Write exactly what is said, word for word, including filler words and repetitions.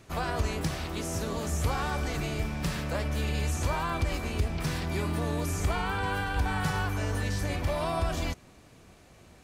Хвали Ісус, славний Він, такий славний Він, йому слава, величний Божий.